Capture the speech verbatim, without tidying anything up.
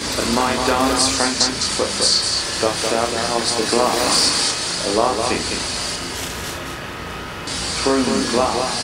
And my dance frantic foot doth outcast the glass, a laughing, thrown glass.